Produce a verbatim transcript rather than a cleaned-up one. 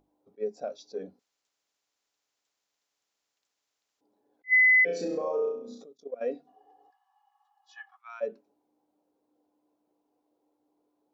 will be attached to. The symbol was cut away to provide